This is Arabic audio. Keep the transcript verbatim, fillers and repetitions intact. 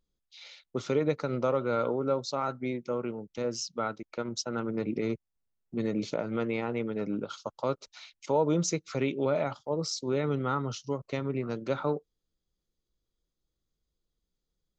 والفريق ده كان درجة أولى وصعد بيه دوري ممتاز بعد كام سنة من الإيه من اللي في ألمانيا، يعني من الإخفاقات. فهو بيمسك فريق واقع خالص ويعمل معاه مشروع كامل ينجحه.